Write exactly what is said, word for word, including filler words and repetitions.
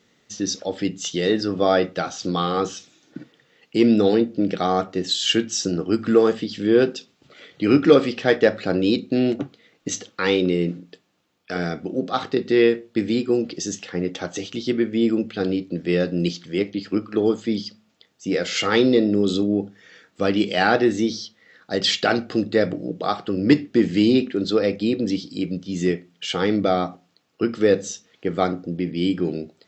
ist es offiziell soweit, dass Mars im neunten Grad des Schützen rückläufig wird. Die Rückläufigkeit der Planeten ist eine äh, beobachtete Bewegung, es ist keine tatsächliche Bewegung. Planeten werden nicht wirklich rückläufig, sie erscheinen nur so, weil die Erde sich als Standpunkt der Beobachtung mitbewegt und so ergeben sich eben diese scheinbar rückwärts gewandten Bewegungen.